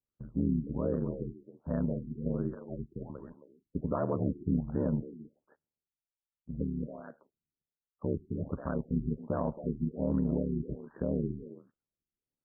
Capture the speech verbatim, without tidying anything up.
being played was handled very carefully, because I wasn't convinced that whole sacrificing yourself is the only way to save